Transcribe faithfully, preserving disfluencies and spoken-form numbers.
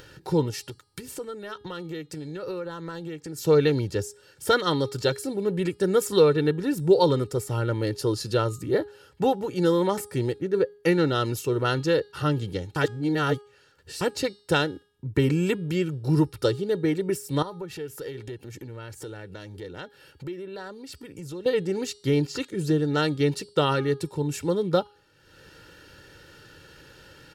konuştuk. Biz sana ne yapman gerektiğini, ne öğrenmen gerektiğini söylemeyeceğiz. Sen anlatacaksın. Bunu birlikte nasıl öğrenebiliriz? Bu alanı tasarlamaya çalışacağız diye. Bu bu inanılmaz kıymetliydi ve en önemli soru bence hangi genç? Yine gerçekten belli bir grupta, yine belli bir sınav başarısı elde etmiş üniversitelerden gelen, belirlenmiş bir izole edilmiş gençlik üzerinden gençlik dahiliyeti konuşmanın da